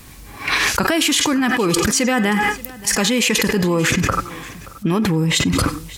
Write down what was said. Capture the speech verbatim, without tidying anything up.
Какая еще школьная повесть? Про тебя, да? Скажи еще, что ты двоечник. Ну, двоечник.